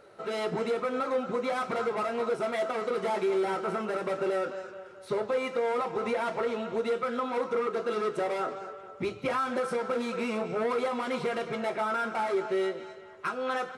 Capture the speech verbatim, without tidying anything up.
പുതിയ പെണ്ണും പുതിയ ആപ്പിളക്ക് പറഞ്ഞു സമയത്ത് ഔത്തുൽ ജാഗിയില്ലാത്ത സന്ദർഭത്തില് സ്വബൈത്തോളം പുതിയ ആപ്പിളയും പുതിയ പെണ്ണും ഔത്തുൽക്കത്തിൽ വെച്ചറ പിറ്റാണ്ട് സ്വബൈക്ക് പോയ മനുഷ്യരെ പിന്നെ കാണാണ്ടായിട്ട് അങ്ങനെ